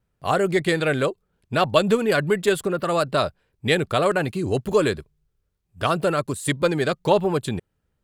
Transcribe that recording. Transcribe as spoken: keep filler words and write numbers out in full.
ఆరోగ్య కేంద్రంలో నా బంధువుని అడ్మిట్ చేసుకున్న తర్వాత నేను కలవడానికి ఒప్పుకోలేదు, దాంతో నాకు సిబ్బంది మీద కోపమొచ్చింది.